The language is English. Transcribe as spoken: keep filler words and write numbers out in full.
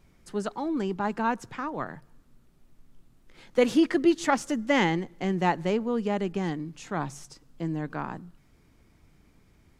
was only by God's power, that he could be trusted then, and that they will yet again trust in their God.